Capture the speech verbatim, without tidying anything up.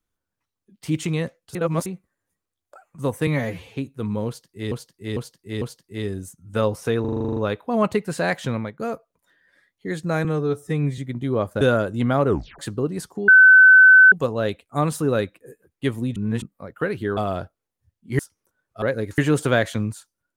teaching it to mostly. The thing I hate the most is, is, is, is they'll say like, well, I want to take this action. I'm like, well, here's nine other things you can do off that. The, the amount of flexibility is cool, but like, honestly, like give Legion like credit here. Uh, here's, uh, right? Like here's your list of actions.